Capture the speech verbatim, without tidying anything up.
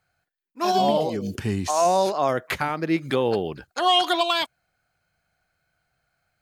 No, medium pace. All are comedy gold. They're all gonna laugh.